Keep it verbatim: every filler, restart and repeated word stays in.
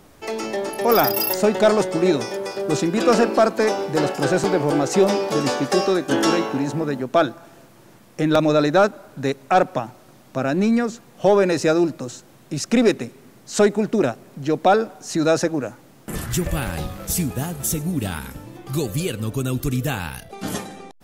Hola, soy Carlos Pulido. Los invito a ser parte de los procesos de formación del Instituto de Cultura y Turismo de Yopal, en la modalidad de ARPA, para niños, jóvenes y adultos. Inscríbete. Soy Cultura. Yopal, Ciudad Segura. Yopal, Ciudad Segura. Gobierno con autoridad.